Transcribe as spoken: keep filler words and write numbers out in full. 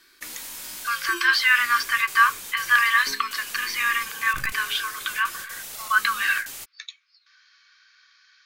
Kontzentrazioaren azterketa ez da beraz kontzentrazioaren neurketa absolutura mugatu behar.